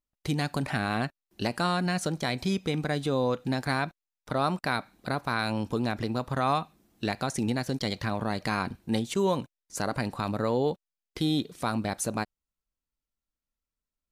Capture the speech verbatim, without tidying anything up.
ที่น่าค้นหาและก็น่าสนใจที่เป็นประโยชน์นะครับพร้อมกับรับฟังผลงานเพลงเพราะๆและก็สิ่งที่น่าสนใจจากทางรายการในช่วงสารพันความรู้ที่ฟังแบบสบาย